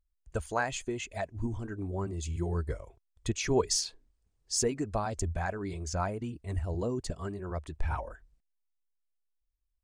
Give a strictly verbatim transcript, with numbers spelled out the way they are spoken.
The Flash Fish at two hundred one is your go. To choice. Say goodbye to battery anxiety and hello to uninterrupted power.